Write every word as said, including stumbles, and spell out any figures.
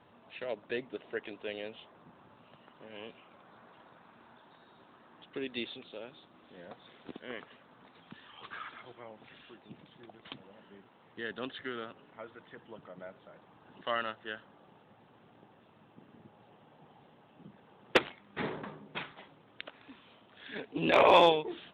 Show how big the frickin' thing is. Alright. It's pretty decent size. Yeah. Alright. Oh god, I hope I don't freaking screw this one up, dude. Yeah, don't screw that. How's the tip look on that side? Far enough, yeah. No!